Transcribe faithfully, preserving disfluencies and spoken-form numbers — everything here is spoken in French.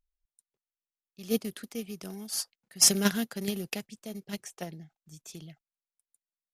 Il est de toute évidence que ce marin connaît le capitaine Paxton, dit-il.